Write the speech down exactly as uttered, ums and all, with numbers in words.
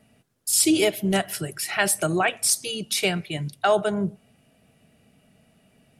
See if Netflix has the Lightspeed champion Albin